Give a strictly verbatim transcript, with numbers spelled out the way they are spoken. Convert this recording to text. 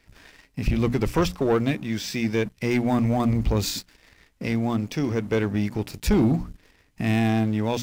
If you look at the first coordinate, you see that a one one plus a one two had better be equal to two, and you also